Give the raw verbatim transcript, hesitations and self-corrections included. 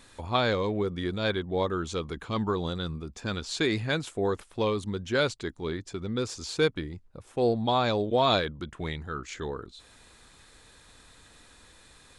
Ohio, with the united waters of the Cumberland and the Tennessee, henceforth flows majestically to the Mississippi, a full mile wide between her shores.